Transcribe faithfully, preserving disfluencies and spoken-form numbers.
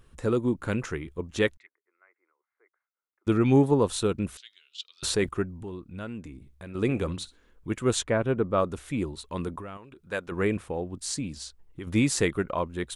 Telugu country objected in nineteen oh six the removal of certain figures of the sacred bull Nandi and lingams which were scattered about the fields on the ground that the rainfall would cease if these sacred objects